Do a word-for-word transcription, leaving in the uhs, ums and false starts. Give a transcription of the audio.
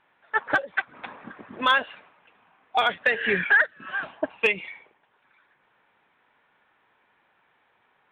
Mine. All right, thank you. Let's see.